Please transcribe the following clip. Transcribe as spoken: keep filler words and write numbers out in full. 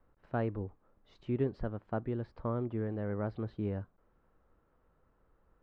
Fable. Students have a fabulous time during their Erasmus year.